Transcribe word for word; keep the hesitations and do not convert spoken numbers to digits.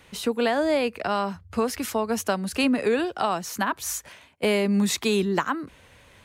Chokoladeæg og påskefrokoster, måske med øl og snaps, øh, måske lam.